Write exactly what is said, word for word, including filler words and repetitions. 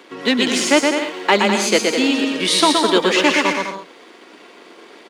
deux mille sept à l'initiative du Centre de recherche en